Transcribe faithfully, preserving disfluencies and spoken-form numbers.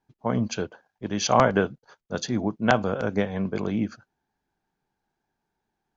Disappointed, he decided that he would never again believe.